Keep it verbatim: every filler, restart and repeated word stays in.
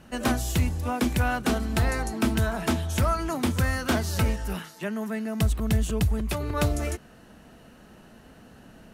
Pedacito a cada nena, solo un pedacito. Ya no venga más con eso, cuento, mami.